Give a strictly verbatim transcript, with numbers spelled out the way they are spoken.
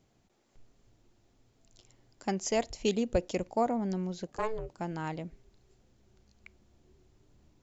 концерт филиппа киркорова на музыкальном канале